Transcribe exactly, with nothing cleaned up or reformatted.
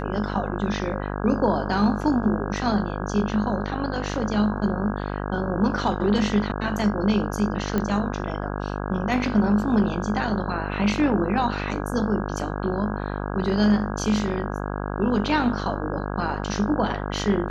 一个考虑就是，如果当父母上了年纪之后，他们的社交可能，呃，我们考虑的是他在国内有自己的社交之类的，嗯，但是可能父母年纪大了的话，还是围绕孩子会比较多。我觉得其实如果这样考虑的话，就是不管是